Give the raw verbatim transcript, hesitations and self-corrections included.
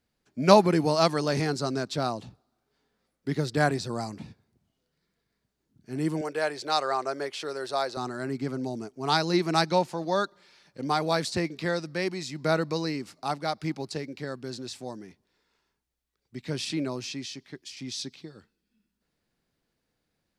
Nobody will ever lay hands on that child because daddy's around. And even when daddy's not around, I make sure there's eyes on her any given moment. When I leave and I go for work and my wife's taking care of the babies, you better believe I've got people taking care of business for me because she knows she's she's secure.